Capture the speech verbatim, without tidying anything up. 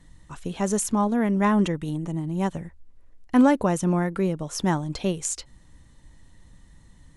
Coffee has a smaller and rounder bean than any other, and likewise a more agreeable smell and taste.